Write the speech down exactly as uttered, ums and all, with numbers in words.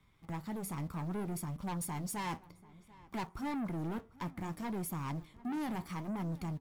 ราคาโดยสารของเรือโดยสารคลองแสนแสบปรับเพิ่มหรือลดอัตราค่าโดยสารเมื่อราคาน้ำมันมีการ